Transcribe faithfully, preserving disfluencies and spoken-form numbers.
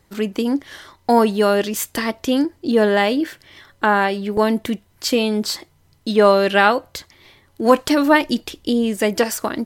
everything, or you're restarting your life, uh, you want to change your route, whatever it is, I just want